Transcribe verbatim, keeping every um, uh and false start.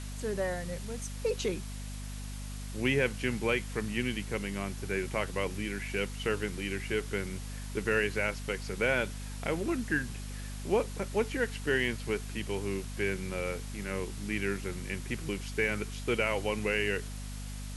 through there, and it was peachy. We have Jim Blake from Unity coming on today to talk about leadership, servant leadership, and the various aspects of that. I wondered, what what's your experience with people who've been, uh, you know, leaders and, and people who've stand stood out one way or